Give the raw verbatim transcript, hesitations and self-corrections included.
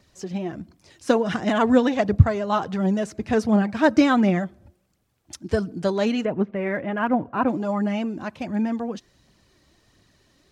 at him. So, and I really had to pray a lot during this, because when I got down there, the the lady that was there, and I don't I don't know her name, I can't remember what she